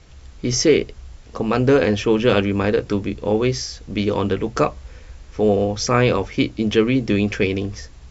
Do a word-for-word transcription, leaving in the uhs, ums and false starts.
he said commanders and soldiers are reminded to be always be on the lookout for signs of heat injury during trainings